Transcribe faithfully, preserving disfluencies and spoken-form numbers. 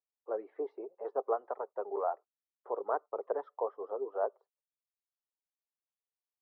L'edifici és de planta rectangular, format per tres cossos adossats